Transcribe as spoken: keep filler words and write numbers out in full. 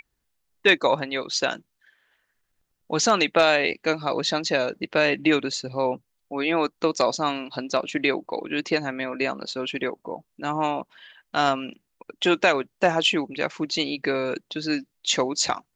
对狗很友善。我上礼拜刚好，我想起来礼拜六的时候，我因为我都早上很早去遛狗，就是天还没有亮的时候去遛狗，然后嗯，就带我带他去我们家附近一个就是球场，